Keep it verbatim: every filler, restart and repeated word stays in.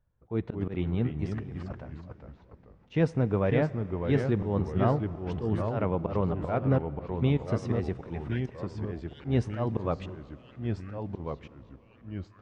какой-то дворянин из Калифата. Честно говоря, если бы он знал, что у старого барона Брагнер имеются связи в Калифате, не стал бы вообще.